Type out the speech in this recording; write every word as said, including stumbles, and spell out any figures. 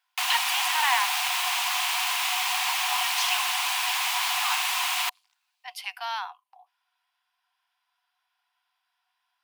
같이 살아야 하는 어느 지역 신경 안 써요. 제가 뭐